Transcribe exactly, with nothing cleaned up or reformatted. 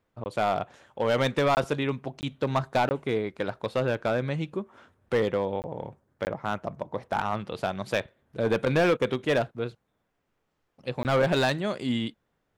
O sea, obviamente va a salir un poquito más caro que, que las cosas de acá de México, pero, pero ajá, tampoco es tanto, o sea, no sé. Eh, Depende de lo que tú quieras, pues. Es una vez al año y,